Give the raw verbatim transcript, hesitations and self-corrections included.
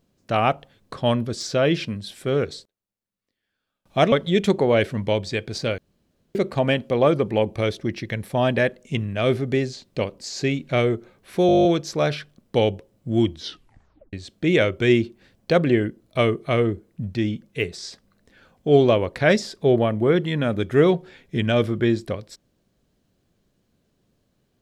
Start conversations first. I'd like what you took away from Bob's episode. Leave a comment below the blog post, which you can find at innovabiz.co forward slash Bob Woods. Is B O B W O O D S. All lowercase, all one word, you know the drill, innovabiz dot co.